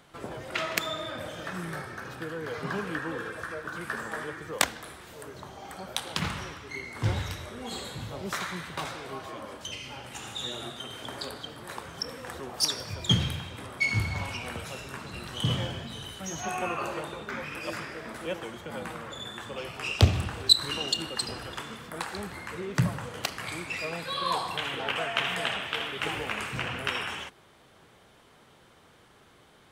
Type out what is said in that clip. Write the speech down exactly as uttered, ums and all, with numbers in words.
Spelar ju. Du håller i bordet och trycker på det jättebra. Vissa funkar bara så också. Så jag ska kolla på det. Jättebra, du ska här. Du ska la jättebra. Det är bara att flytta tillbaka. Det är fan. Jag vet inte det. Det är bra.